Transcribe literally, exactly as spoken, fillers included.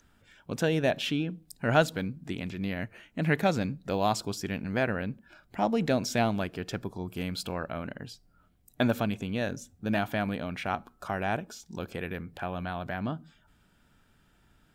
will tell you that she, her husband, the engineer, and her cousin, the law school student and veteran, probably don't sound like your typical game store owners. And the funny thing is, the now family-owned shop, Card Addicts, located in Pelham, Alabama,